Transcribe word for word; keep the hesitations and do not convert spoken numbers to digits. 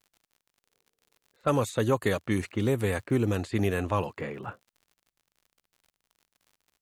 Samassa jokea pyyhki leveä kylmän sininen valokeila.